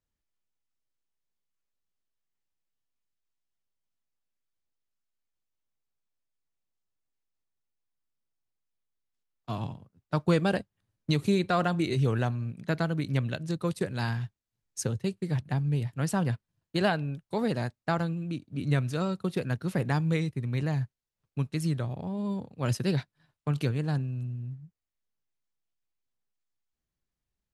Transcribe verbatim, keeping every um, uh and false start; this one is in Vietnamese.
Ờ, tao quên mất đấy. Nhiều khi tao đang bị hiểu lầm, tao tao đang bị nhầm lẫn giữa câu chuyện là sở thích với cả đam mê à? Nói sao nhỉ? Ý là có vẻ là tao đang bị bị nhầm giữa câu chuyện là cứ phải đam mê thì mới là một cái gì đó gọi là sở thích à? Còn kiểu như là